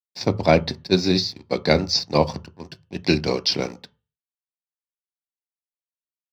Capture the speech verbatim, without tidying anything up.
verbreitete sich über ganz Nord- und Mitteldeutschland.